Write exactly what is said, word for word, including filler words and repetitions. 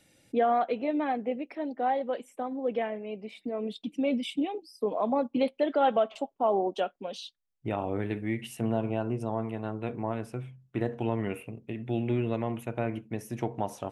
Ya Egemen, Devikan galiba İstanbul'a gelmeyi düşünüyormuş. Gitmeyi düşünüyor musun? Ama biletleri galiba çok pahalı olacakmış. Ya öyle büyük isimler geldiği zaman genelde maalesef bilet bulamıyorsun. E, bulduğun zaman bu sefer gitmesi çok masraf.